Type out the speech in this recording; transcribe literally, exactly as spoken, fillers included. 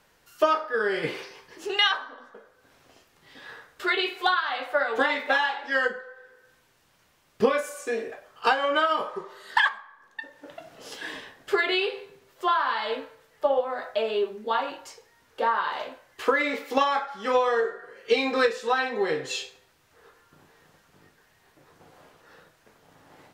Fuckery. No. Pretty fly for a Pretty white fat, guy. You're pussy. I don't know. Pretty fly for a white guy. Pre-flock your English language.